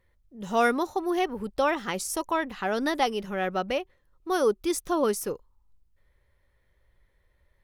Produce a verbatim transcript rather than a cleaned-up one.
ধৰ্মসমূহে ভূতৰ হাস্যকৰ ধাৰণা দাঙি ধৰাৰ বাবে মই অতিষ্ঠ হৈছোঁ।